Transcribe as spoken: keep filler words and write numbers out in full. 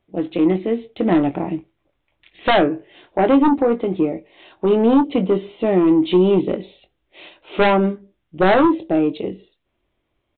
was Genesis to Malachi. So, what is important here? We need to discern Jesus from those pages